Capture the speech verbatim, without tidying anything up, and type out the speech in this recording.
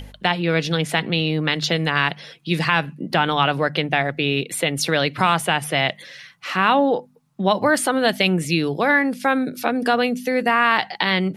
that you originally sent me, you mentioned that you have done a lot of work in therapy since to really process it. How, what were some of the things you learned from, from going through that? And